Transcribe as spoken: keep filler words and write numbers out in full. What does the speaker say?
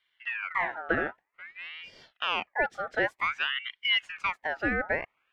Очень часто займе, очень часто жиры.